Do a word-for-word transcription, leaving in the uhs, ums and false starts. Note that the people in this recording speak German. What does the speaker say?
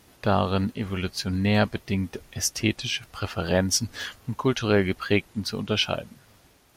darin, evolutionär bedingte ästhetische Präferenzen von kulturell geprägten zu unterscheiden.